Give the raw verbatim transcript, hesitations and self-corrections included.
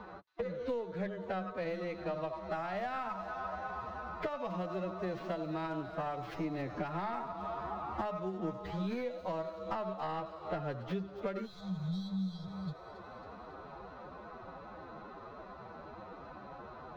दो घंटा पहले का वक्त आया, तब हजरत सलमान फारसी ने कहा अब उठिए और अब आप तहज्जुद पढ़िए।